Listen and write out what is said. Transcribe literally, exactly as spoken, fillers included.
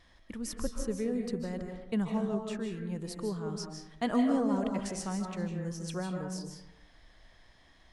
It was put severely to bed in a hollow tree near the schoolhouse, and only allowed exercise during Liz's rambles.